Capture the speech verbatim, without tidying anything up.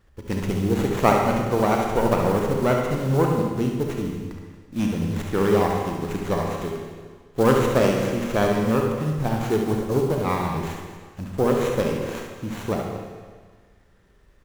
The continuous excitement of the last twelve hours had left him inordinately fatigued. Even his curiosity was exhausted. For a space he sat inert and passive with open eyes, and for a space he slept.